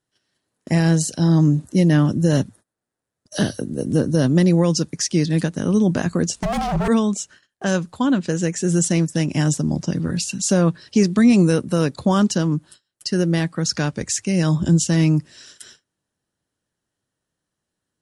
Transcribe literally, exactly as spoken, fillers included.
as, um, you know, the, uh, the, the, the many worlds of, excuse me, I got that a little backwards. The many worlds of quantum physics is the same thing as the multiverse. So he's bringing the, the quantum to the macroscopic scale and saying,